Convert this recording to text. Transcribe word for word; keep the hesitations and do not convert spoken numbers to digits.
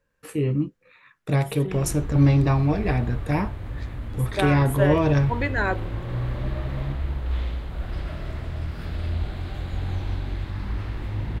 filme para que eu Sim. possa também dar uma olhada, tá? Porque Tá, certo. agora, Combinado.